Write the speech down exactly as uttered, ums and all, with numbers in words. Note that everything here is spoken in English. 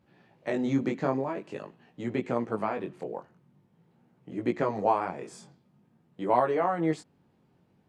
and you become like him. You become provided for. You become wise. You already are in your